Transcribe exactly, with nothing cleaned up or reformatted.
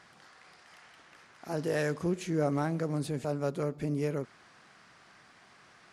Aldea Cuccio, Manga, Monsignor Salvador Pinheiro.